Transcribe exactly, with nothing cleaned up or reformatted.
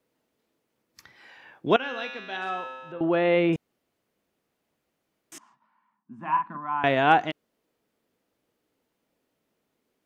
What I like about the way Zechariah and